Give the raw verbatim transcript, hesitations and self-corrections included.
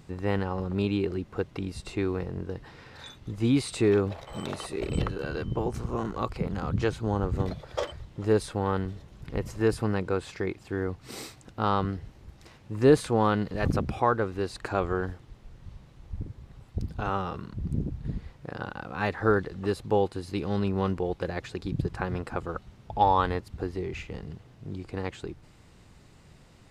then I'll immediately put these two in. The, these two, let me see, is that both of them? Okay, no, just one of them. This one, it's this one that goes straight through. Um, this one, that's a part of this cover. Um, uh, I'd heard this bolt is the only one bolt that actually keeps the timing cover on its position. You can actually